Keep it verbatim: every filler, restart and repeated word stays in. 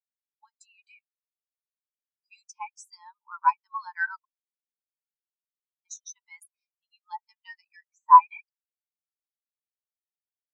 what do you do? You text them or write them a letter. Relationship is that you let them know that you're excited